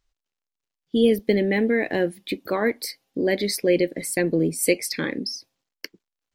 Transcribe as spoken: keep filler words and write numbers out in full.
He has been a member of Gujarat Legislative Assembly six times.